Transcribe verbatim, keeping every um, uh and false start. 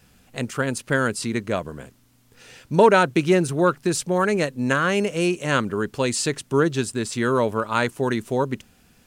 and transparency to government. MoDOT begins work this morning at nine a.m. to replace six bridges this year over I forty-four between